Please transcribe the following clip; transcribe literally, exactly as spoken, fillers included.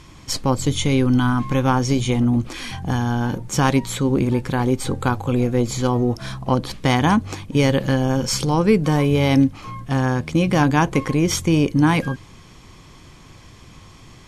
s podsjećaju na prevaziđenu e, caricu ili kraljicu, kako li je već zovu, od pera, jer e, slovi da je e, knjiga Agate Kristi naj